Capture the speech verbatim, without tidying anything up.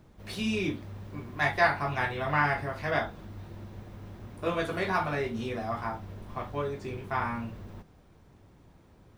พี่แม็กอยากทำงานนี้มากๆแค่แค่แบบเออมันจะไม่ทำอะไรอย่างนี้แล้วครับขอโทษจริงๆพี่ฟาง